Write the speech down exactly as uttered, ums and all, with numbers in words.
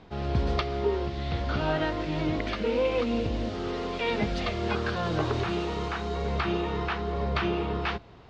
Caught up in a dream, in a technicolor.